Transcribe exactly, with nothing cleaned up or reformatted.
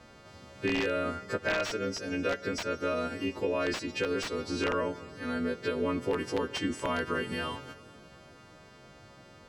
the uh, capacitance and inductance have uh, equalized each other, so it's zero, and I'm at uh, one forty-four point two five right now.